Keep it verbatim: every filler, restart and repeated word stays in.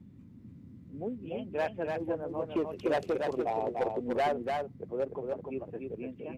Muy bien, gracias, gracias, buenas noches, gracias, gracias por la oportunidad de poder compartir esta experiencia.